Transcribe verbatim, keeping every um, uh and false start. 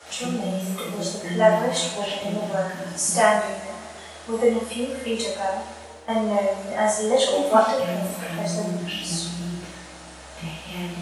Truly, it was the cleverest woman in the world, standing within a few feet of her, and knowing as little what to think as the rest.